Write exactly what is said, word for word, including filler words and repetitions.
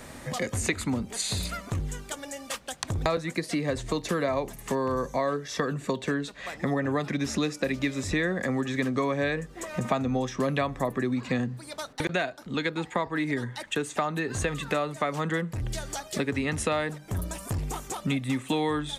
at six months. As you can see, has filtered out for our certain filters, and we're going to run through this list that it gives us here, and we're just going to go ahead and find the most rundown property we can. Look at that. Look at this property here. Just found it, seventeen thousand five hundred. Look at the inside. Needs new floors.